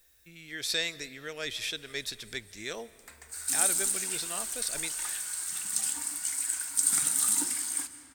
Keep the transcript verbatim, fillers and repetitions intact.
You're saying that you realize you shouldn't have made such a big deal out of him when he was in office? I mean,